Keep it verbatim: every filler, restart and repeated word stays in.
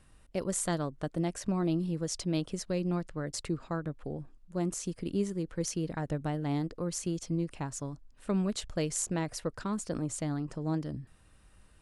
It was settled that the next morning he was to make his way northwards to Hartlepool, whence he could easily proceed either by land or sea to Newcastle, from which place smacks were constantly sailing to London.